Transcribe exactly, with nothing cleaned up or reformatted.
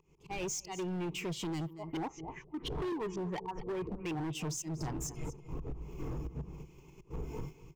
K, studying nutrition and fitness, which he uses as a way to manage her symptoms.